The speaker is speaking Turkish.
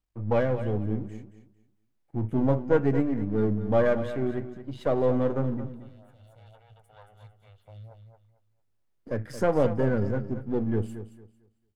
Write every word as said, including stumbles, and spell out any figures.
Bayağı zorluymuş. Kurtulmakta dediğim gibi böyle bayağı bir şey öğrettik. İnşallah onlardan bir ya kısa vadede en azından kurtulabiliyorsun.